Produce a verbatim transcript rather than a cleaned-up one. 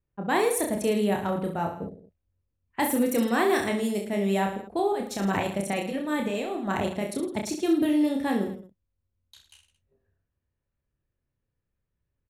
a bayan Sakatariya Audu Bako. Asibitin Malam Aminu Kano ya fi kowacce ma'aikata girma da yawan ma'aikatu a cikin birnin Kano.